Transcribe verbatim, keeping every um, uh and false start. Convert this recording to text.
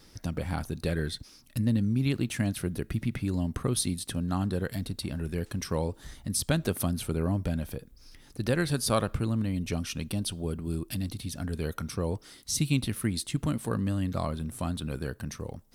on behalf of the debtors, and then immediately transferred their P P P loan proceeds to a non-debtor entity under their control and spent the funds for their own benefit. The debtors had sought a preliminary injunction against Woodwoo and entities under their control, seeking to freeze two point four million dollars in funds under their control.